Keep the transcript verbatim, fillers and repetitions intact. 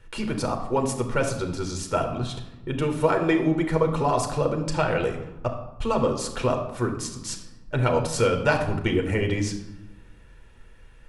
Keep it up once the precedent is established until finally it will become a class club entirely, a plumbers' club, for instance. And how absurd that would be in Hades.